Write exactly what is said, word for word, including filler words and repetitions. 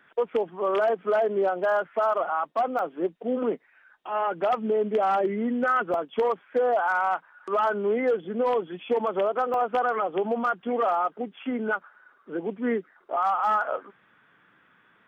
source of lifeline yanga sara hapana zvekumwe. Uh, government haina zvachose uh, vanhu iye zvino zvishoma zvavakanga vasara nazvo mumatura hakuchina zvekuti uh, uh,